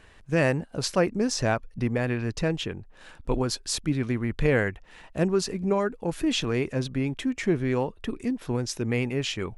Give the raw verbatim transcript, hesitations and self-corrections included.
Then a slight mishap demanded attention, but was speedily repaired, and was ignored officially as being too trivial to influence the main issue.